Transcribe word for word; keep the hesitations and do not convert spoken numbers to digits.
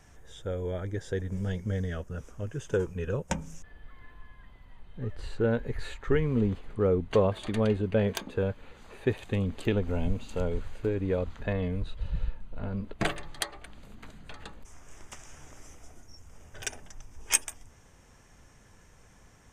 so uh, I guess they didn't make many of them. I'll just open it up. It's uh, extremely robust. It weighs about uh, fifteen kilograms, so thirty odd pounds, and